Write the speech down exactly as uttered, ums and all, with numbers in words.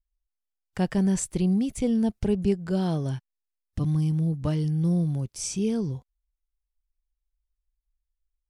как она стремительно пробегала по моему больному телу,